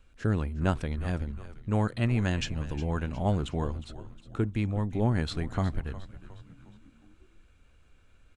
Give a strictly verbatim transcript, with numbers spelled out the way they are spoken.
Surely nothing in heaven, nor any mansion of the Lord in all his worlds, could be more gloriously carpeted.